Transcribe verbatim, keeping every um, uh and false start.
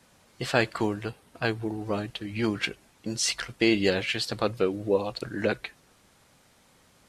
If I could, I would write a huge encyclopedia just about the word luck.